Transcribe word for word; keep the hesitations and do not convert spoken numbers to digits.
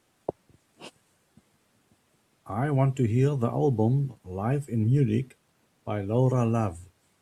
I want to hear the album Live in Munich by Laura Love.